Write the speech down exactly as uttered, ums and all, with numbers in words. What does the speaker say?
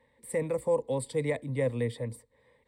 Center for Australia-India Relations.